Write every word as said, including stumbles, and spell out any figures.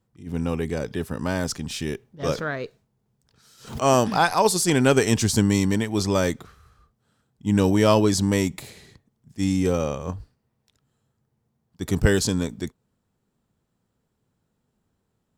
even though they got different masks and shit. That's but, right. Um, I also seen another interesting meme, and it was like, you know, we always make the uh, the comparison that the